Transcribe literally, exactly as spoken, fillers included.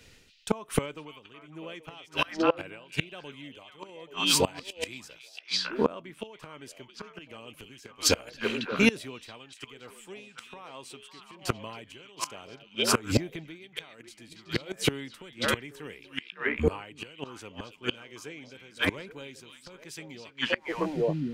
Talk further with a Leading the Way pastor at L T W dot org slash Jesus. Well, before time is completely gone for this episode, here's your challenge to get a free trial subscription to My Journal started so you can be encouraged as you go through twenty twenty-three. My Journal is a monthly magazine that has great ways of focusing your